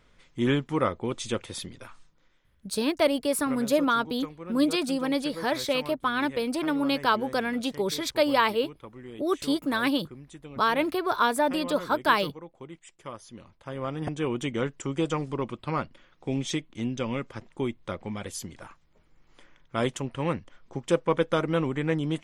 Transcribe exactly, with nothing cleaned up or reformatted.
일부라고 지적했습니다. जंहिं तरीक़े सां मुंहिंजे माउ पीउ मुंहिंजे जीवन जी हर शइ खे पाण पंहिंजे नमूने क़ाबू करण जी कोशिश कई आहे, उहो ठीकु नाहे। ॿारनि खे बि आज़ादीअ जो हक़ आहे। 타이완은 현재 오직 열두 개 정부로부터만 공식 인정을 받고 있다고 말했습니다. 라이 총통은 국제법에 따르면 우리는 이미